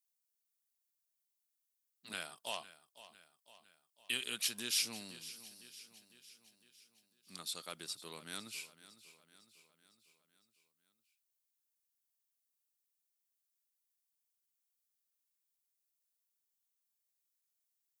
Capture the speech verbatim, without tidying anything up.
É, ó, eu, eu te deixo um, na sua cabeça pelo menos,